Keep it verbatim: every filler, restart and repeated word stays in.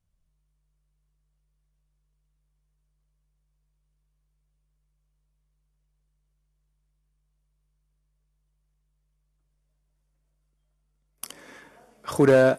Goede